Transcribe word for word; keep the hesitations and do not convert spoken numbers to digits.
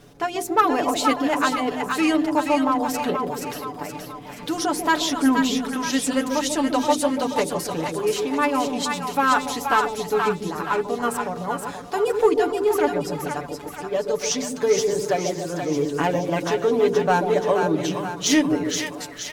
To jest małe osiedle, ale wyjątkowo mało sklepów jest tutaj. Dużo starszych ludzi, którzy z ledwością dochodzą do tego sklepu. Jeśli mają iść dwa przystanki do Lidla albo na Sporną, to nie pójdą i nie zrobią sobie zakupów. Ja to wszystko jestem w stanie zrozumieć, ale dlaczego nie dbamy o ludzi żywych?